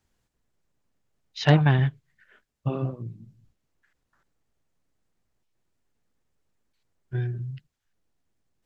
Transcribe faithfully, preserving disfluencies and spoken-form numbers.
ใช่ไหมเอออืม